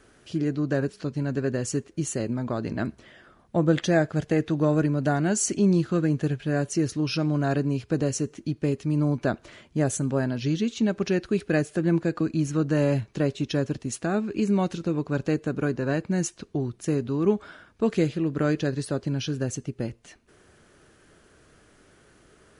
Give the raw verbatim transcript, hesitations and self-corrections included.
hiljadu devetsto devedeset sedma. godina. O Belčea kvartetu govorimo danas i njihove interpretacije slušamo u narednih pedeset pet minuta. Ja sam Bojana Žižić i na početku ih predstavljam kako izvode treći i četvrti stav iz Mozartovog kvarteta broj devetnaest u C-duru po Kehilu broj četiristo šezdeset pet.